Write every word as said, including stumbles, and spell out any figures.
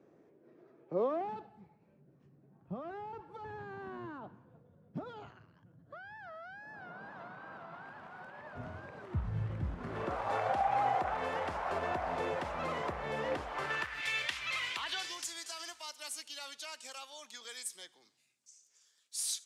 Hop! Hoppa! Ha! Հաջորդ գործի վիտամինը պատրաստը կիրավիճակ հեռավոր գյուղերից մեկում։